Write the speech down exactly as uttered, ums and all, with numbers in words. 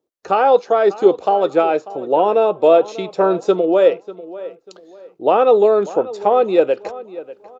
Kyle tries to apologize to Lana, but she turns him away. Lana learns from Tanya that